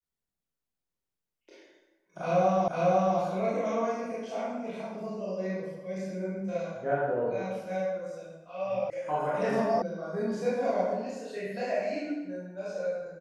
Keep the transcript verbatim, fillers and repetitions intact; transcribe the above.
آه، آه، خلّي بالك المعلومة دي ما كانتش عندي لحد فترة قريّبة، فكويس إن أنت بجد والله. بدأت فاهم إزاي، آه، ج آه، باحب عارفها برضه، بعدين نسيتها، بعدين لسه شايف لها reel من مثلًا